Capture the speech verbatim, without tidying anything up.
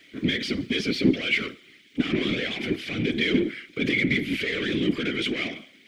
Mix of business and pleasure. Not what they often fun to do, but they can be very lucrative as well.